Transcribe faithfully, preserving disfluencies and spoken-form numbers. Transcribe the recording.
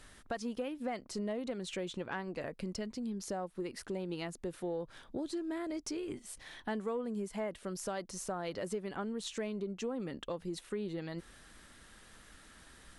But he gave vent to no demonstration of anger, contenting himself with exclaiming as before, "What a man it is!" and rolling his head from side to side as if in unrestrained enjoyment of his freedom and